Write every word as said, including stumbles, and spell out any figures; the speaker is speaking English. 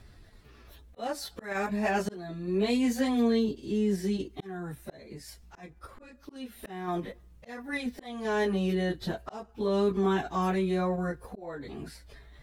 Buzzsprout has an amazingly easy interface. I quickly found everything I needed to upload my audio recordings.